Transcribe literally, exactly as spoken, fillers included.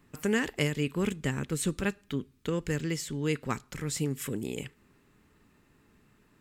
Bruckner è ricordato soprattutto per le sue quattro sinfonie.